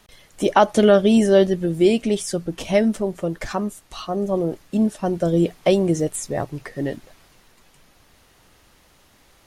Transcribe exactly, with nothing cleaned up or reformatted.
Die Artillerie sollte beweglich zur Bekämpfung von Kampfpanzern und Infanterie eingesetzt werden können.